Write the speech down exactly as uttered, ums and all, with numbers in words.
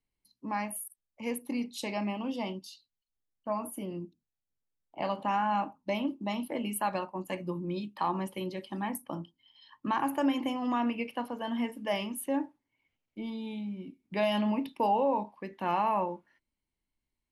mais restrito, chega menos gente. Então, assim, ela tá bem, bem feliz, sabe? Ela consegue dormir e tal, mas tem dia que é mais punk. Mas também tem uma amiga que tá fazendo residência e ganhando muito pouco e tal.